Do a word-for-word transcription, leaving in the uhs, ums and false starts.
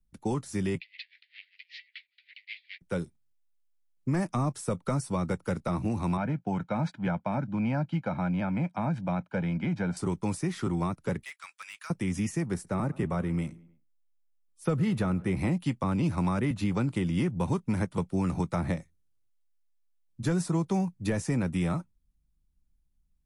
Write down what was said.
Coat जिले तल मैं आप सबका स्वागत करता हूं हमारे पॉडकास्ट व्यापार दुनिया की कहानियां में। आज बात करेंगे जल स्रोतों से शुरुआत करके कंपनी का तेजी से विस्तार के बारे में। सभी जानते हैं कि पानी हमारे जीवन के लिए बहुत महत्वपूर्ण होता है। जल स्रोतों जैसे नदियां,